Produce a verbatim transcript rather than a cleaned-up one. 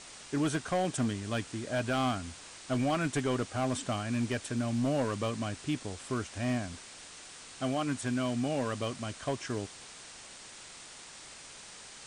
It was a call to me like the Adhan. I wanted to go to Palestine and get to know more about my people firsthand. I wanted to know more about my cultural